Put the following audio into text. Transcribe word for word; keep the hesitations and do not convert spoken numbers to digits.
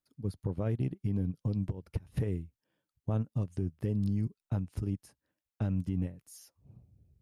was provided in an onboard cafe, one of the then-new Amfleet AmDinets.